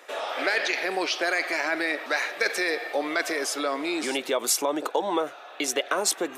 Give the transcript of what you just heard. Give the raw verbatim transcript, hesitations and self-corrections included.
وجه مشترک همه وحدت امت اسلامی. Unity of Islamic Ummah is the aspect